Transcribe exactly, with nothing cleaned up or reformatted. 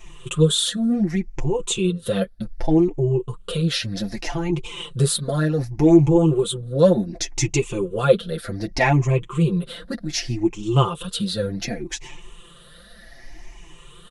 It was soon reported that upon all occasions of the kind, the smile of Bon-Bon was wont to differ widely from the downright grin with which he would laugh at his own jokes.